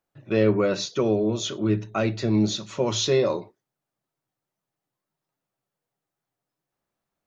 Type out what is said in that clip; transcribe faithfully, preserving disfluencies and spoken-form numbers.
There were stalls with items for sale.